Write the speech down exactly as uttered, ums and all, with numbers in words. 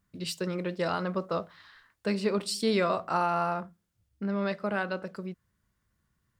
když to někdo dělá, nebo to. Takže určitě jo a nemám jako ráda takový